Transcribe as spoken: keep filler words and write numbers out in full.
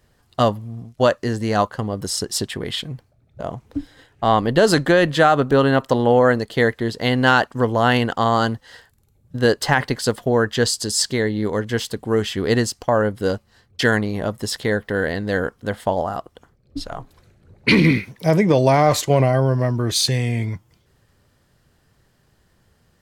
of what is the outcome of the situation. So um, it does a good job of building up the lore and the characters and not relying on the tactics of horror just to scare you or just to gross you. It is part of the journey of this character and their, their fallout. So I think the last one I remember seeing